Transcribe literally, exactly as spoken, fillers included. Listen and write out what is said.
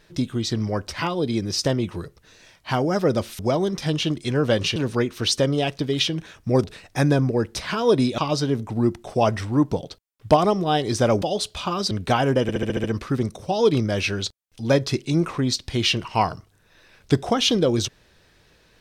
decrease in mortality in the STEMI group. However, the well-intentioned intervention of rate for STEMI activation more and the mortality positive group quadrupled. Bottom line is that a false positive guided at improving quality measures led to increased patient harm. The question, though, is